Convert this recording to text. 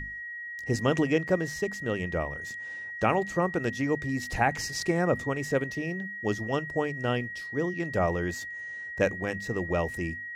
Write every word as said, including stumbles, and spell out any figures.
His monthly income is six million dollars. Donald Trump and the G O P's tax scam of twenty seventeen was one point nine trillion dollars that went to the wealthy